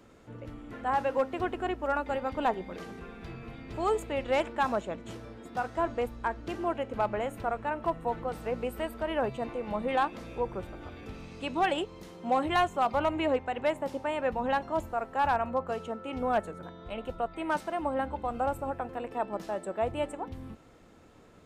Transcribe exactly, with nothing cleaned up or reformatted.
ताहा गोटी गोटी करी पूरण करने को लगी पड़े। फुल स्पीड रे काम चलछि। सरकार बेस एक्टिव मोड रे थिबा बेले सरकार को फोकस रे विशेष करी रहिछन्ती महिला और कृषक किभली महिला स्वावलंबी होई परिबे सेथिपई एबे महिला को सरकार आरंभ करिछन्ती नुआ योजना एणिकी प्रति मास रे महिला को पंद्रह सौ टंका लेखा भत्ता जोगाई दिया जिवो।